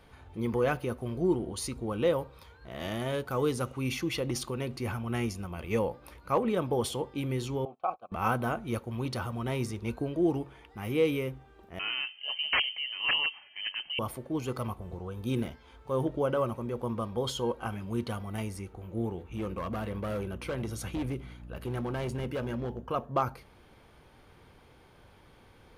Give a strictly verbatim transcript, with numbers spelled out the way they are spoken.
Nyimbo yake ya Kunguru usiku wa leo e, kaweza kuishusha disconnect ya Harmonize na Mario. Kauli ya Mbosso imezua utata baada ya kumuita Harmonize ni kunguru na yeye e, wafukuzwe kama kunguru wengine. Kwa hiyo huku wadau wanakuambia kwamba Mbosso amemuita Harmonize kunguru. Hiyo ndo habari ambayo ina trend sasa hivi, lakini Harmonize naye pia ameamua ku clap back